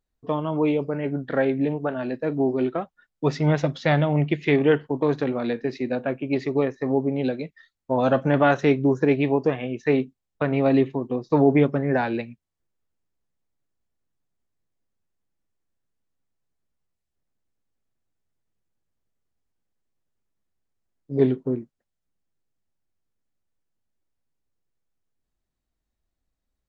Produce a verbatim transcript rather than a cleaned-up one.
होता हो ना, वही अपन एक ड्राइव लिंक बना लेते हैं गूगल का। उसी में सबसे है ना उनकी फेवरेट फोटोज डलवा लेते हैं सीधा, ताकि किसी को ऐसे वो भी नहीं लगे। और अपने पास एक दूसरे की वो तो है ही सही, फनी वाली फोटोज तो वो भी अपन ही डाल लेंगे। बिल्कुल।